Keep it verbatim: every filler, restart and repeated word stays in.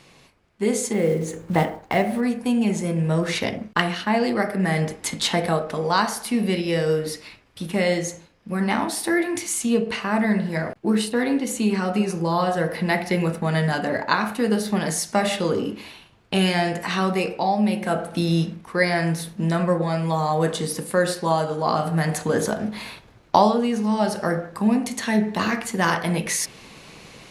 This is that everything is in motion. I highly recommend to check out the last two videos because we're now starting to see a pattern here. We're starting to see how these laws are connecting with one another, after this one especially, and how they all make up the grand number one law, which is the first law, the law of mentalism. All of these laws are going to tie back to that and ex-